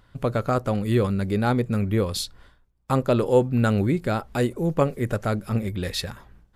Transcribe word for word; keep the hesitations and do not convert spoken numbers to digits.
Pagkakataong iyon na ginamit ng Diyos ang kaloob ng wika ay upang itatag ang iglesia.